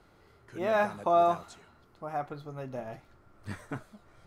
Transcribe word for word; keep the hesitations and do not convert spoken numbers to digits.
Couldn't yeah, have done it well, without you. That's what happens when they die.